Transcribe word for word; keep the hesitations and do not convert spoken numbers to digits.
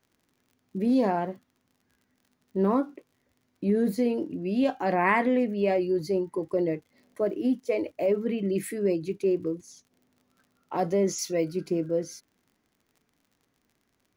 we are not using we rarely we are using coconut for each and every leafy vegetables, others vegetables.